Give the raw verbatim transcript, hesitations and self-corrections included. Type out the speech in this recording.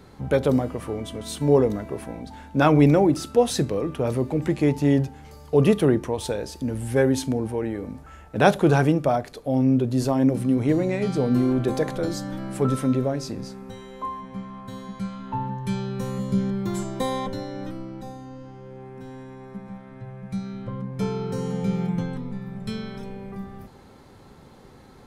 better microphones, much smaller microphones. Now we know it's possible to have a complicated auditory process in a very small volume. And that could have impact on the design of new hearing aids or new detectors for different devices.